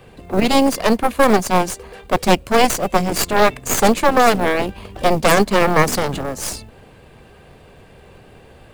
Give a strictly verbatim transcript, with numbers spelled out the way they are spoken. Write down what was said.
readings and performances that take place at the historic Central Library in downtown Los Angeles.